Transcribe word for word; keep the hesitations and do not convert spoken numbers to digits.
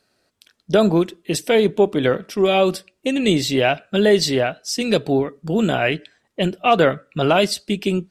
Dangdut is very popular throughout Indonesia, Malaysia, Singapore, Brunei and other Malay-speaking